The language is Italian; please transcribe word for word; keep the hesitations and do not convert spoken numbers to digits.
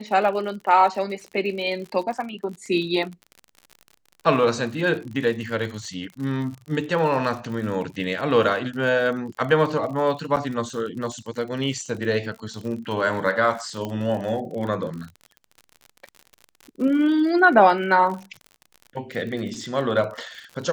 c'ha la volontà, c'è un esperimento, cosa mi consigli? Allora, senti, io direi di fare così. Mm, mettiamolo un attimo in ordine. Allora, il, ehm, abbiamo, tro- abbiamo trovato il nostro, il nostro protagonista, direi che a questo punto è un ragazzo, un uomo o una donna. Mm, una donna. Ok, benissimo. Allora, facciamo